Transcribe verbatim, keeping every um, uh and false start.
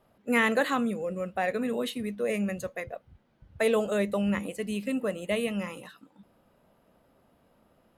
งานก็ทำอยู่วนๆไปแล้วก็ไม่รู้ว่าชีวิตตัวเองมันจะไปแบบไปลงเอยตรงไหนจะดีขึ้นกว่านี้ได้ยังไงอะค่ะหมอ